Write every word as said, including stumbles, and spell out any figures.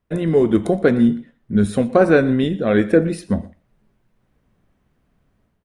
Les animaux de compagnie ne sont pas admis dans l'établissement.